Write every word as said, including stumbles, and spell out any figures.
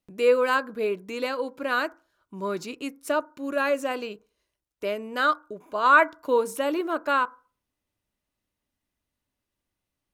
देवळाक भेट दिले उपरांत म्हजी इत्सा पुराय जाली तेन्ना उपाट खोस जाली म्हाका.